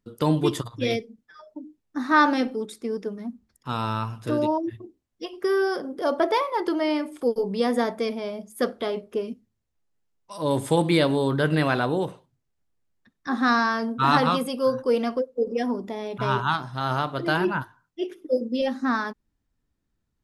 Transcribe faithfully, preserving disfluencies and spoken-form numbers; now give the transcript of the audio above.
तुम पूछो ठीक अभी। है तो हाँ मैं पूछती हूँ तुम्हें। हाँ जल्दी। तो एक अ, पता है ना तुम्हें फोबियाज आते हैं सब टाइप के। ओ फोबिया, वो डरने वाला वो। हाँ हाँ हर हाँ किसी को कोई ना कोई फोबिया होता है हाँ टाइप। हाँ हाँ हाँ, तो पता है एक ना। एक फोबिया हाँ